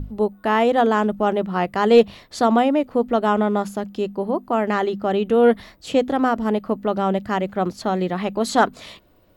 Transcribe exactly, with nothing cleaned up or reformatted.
बोकाएर लानुपर्ने भएकाले समयमै खोप लगाउन नसकिएको हो। कर्णाली करिडोर क्षेत्रमा भने खोप लगाउने कार्यक्रम चलिरहेको छ।